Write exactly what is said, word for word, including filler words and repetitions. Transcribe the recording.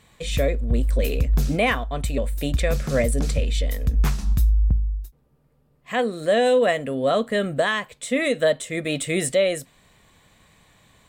Show weekly. Now onto your feature presentation. Hello and welcome back to the To Be Tuesdays.